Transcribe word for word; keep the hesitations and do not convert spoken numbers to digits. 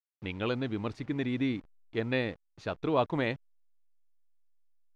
നിങ്ങൾ എന്നെ വിമർശിക്കുന്ന രീതി എന്നെ ശത്രുവാക്കുമേ.